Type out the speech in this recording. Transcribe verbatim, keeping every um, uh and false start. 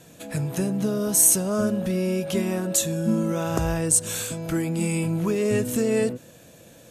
And then the sun began to rise, bringing with it